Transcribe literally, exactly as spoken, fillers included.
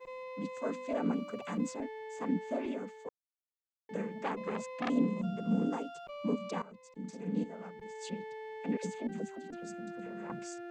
Before Philemon could answer, some three or four their daggers gleaming in the moonlight moved out into the middle of the street and received the soldiers into their ranks.